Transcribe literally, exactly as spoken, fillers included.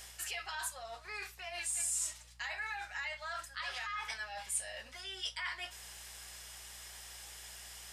It's Kim Possible. Rufus. I remember. I loved the I rap had, from that episode. They at Mc.